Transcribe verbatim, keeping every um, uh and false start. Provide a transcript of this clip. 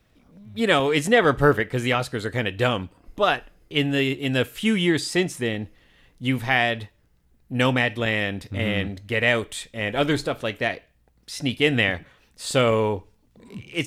you know, it's never perfect because the Oscars are kind of dumb. But in the in the few years since then, you've had Nomadland mm-hmm. and Get Out and other stuff like that sneak in there. So it's